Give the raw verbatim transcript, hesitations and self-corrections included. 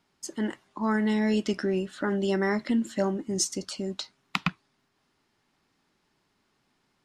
An honorary degree from the American Film Institute.